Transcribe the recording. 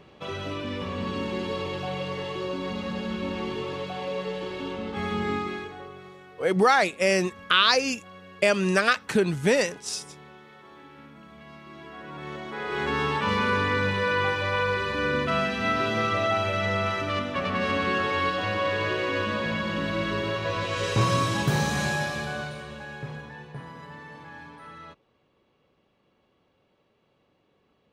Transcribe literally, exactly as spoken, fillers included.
Right. And I am not convinced